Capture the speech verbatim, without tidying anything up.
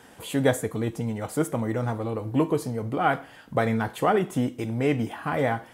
sugar circulating in your system, or you don't have a lot of glucose in your blood, but in actuality, it may be higher